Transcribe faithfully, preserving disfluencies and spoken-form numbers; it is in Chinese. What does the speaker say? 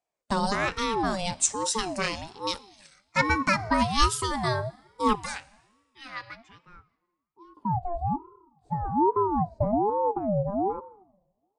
哆啦 A 梦也出现在里面。他们的本业是呢变态，因为他们觉得变态就是守护神秘的人物。